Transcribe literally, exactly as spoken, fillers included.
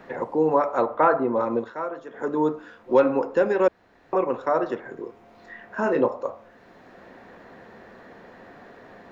الحكومة القادمة من خارج الحدود والمؤتمرة من خارج الحدود. هذه نقطة.